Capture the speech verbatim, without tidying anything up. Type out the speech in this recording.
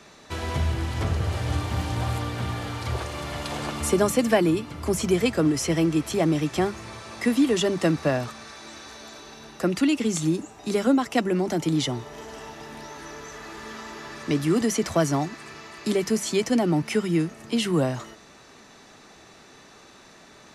C'est dans cette vallée, considérée comme le Serengeti américain, que vit le jeune Thumper. Comme tous les grizzlies, il est remarquablement intelligent. Mais du haut de ses trois ans, il est aussi étonnamment curieux et joueur.